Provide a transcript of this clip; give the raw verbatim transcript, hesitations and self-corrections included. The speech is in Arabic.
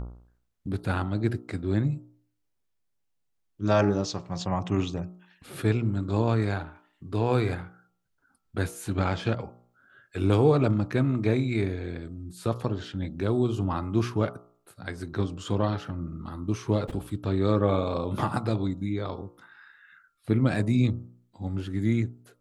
بتاع ماجد الكدواني. لا للاسف ما سمعتوش ده. فيلم ضايع ضايع، بس بعشقه. اللي هو لما كان جاي من السفر عشان يتجوز وما عندوش وقت، عايز يتجوز بسرعة عشان ما عندوش وقت، وفي طيارة ميعادها بيضيع. فيلم قديم، هو مش جديد.